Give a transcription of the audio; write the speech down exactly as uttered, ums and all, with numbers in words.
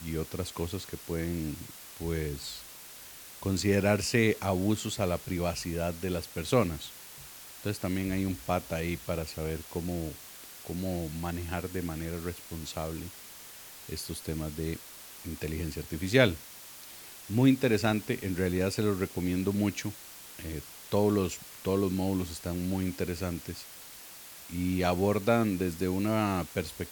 y otras cosas que pueden pues considerarse abusos a la privacidad de las personas. Entonces también hay un pata ahí para saber cómo, cómo manejar de manera responsable estos temas de inteligencia artificial. Muy interesante, en realidad se los recomiendo mucho. Eh, todos los, todos los módulos están muy interesantes y abordan desde una perspectiva